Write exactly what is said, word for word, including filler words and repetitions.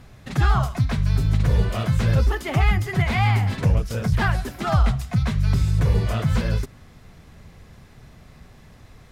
Robot says. Put your hands in the air. Robot says. Touch the floor. Robot says.